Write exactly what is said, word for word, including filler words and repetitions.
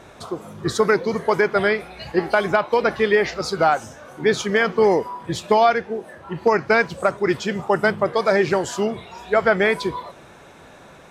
E, sobretudo, poder também revitalizar todo aquele eixo da cidade. Investimento histórico, importante para Curitiba, importante para toda a região sul e, obviamente,